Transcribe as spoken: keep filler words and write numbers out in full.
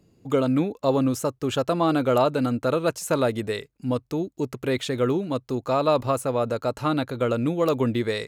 ಇವುಗಳನ್ನು ಅವನು ಸತ್ತು ಶತಮಾನಗಳಾದ ನಂತರ ರಚಿಸಲಾಗಿದೆ ಮತ್ತು ಉತ್ಪ್ರೇಕ್ಷೆಗಳು ಮತ್ತು ಕಾಲಾಭಾಸವಾದ ಕಥಾನಕಗಳನ್ನು ಒಳಗೊಂಡಿವೆ.